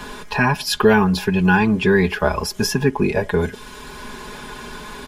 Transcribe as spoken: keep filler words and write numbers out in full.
Taft's grounds for denying jury trial specifically echoed.